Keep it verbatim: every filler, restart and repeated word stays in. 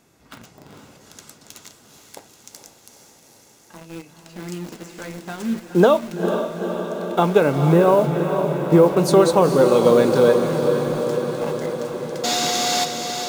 Are you turning to destroy your phone? Nope. I'm gonna mill the open source hardware logo into it.